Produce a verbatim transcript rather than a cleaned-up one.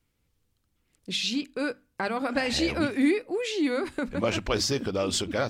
J E. Alors, bah, J E U ou J E. Et moi, je pensais que dans ce cas,